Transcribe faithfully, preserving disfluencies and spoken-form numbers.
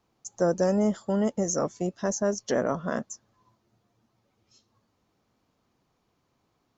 دادن خون اضافی پس از جراحت